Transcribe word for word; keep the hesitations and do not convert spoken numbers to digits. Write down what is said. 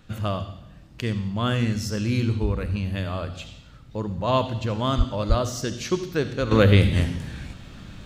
था कि माएँ जलील हो रही हैं आज और बाप जवान औलाद से छुपते फिर रहे हैं।